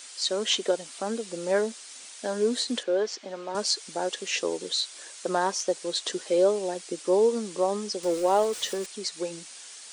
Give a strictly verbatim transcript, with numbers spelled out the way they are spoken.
So she got in front of the mirror and loosened hers in a mass about her shoulders, the mass that was to hail like the golden bronze of a wild turkey's wing.